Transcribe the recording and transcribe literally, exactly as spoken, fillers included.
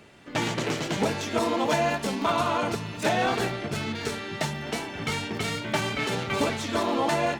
What you gonna wear tomorrow? Tell me. What you gonna wear